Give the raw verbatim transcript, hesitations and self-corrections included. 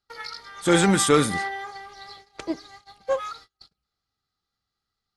Sözümüz sözdür.